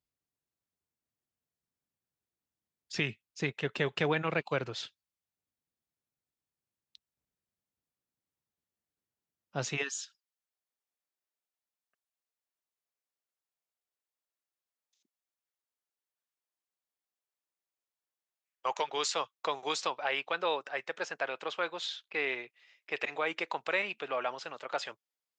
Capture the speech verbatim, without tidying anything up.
Sí, sí, qué, qué, qué buenos recuerdos. Así es. No, con gusto, con gusto. Ahí cuando, ahí te presentaré otros juegos que, que tengo ahí que compré y pues lo hablamos en otra ocasión.